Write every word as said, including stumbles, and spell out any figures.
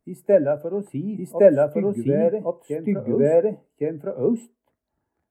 I stedet for å si, I stedet for å si at styggværet kommer fra øst,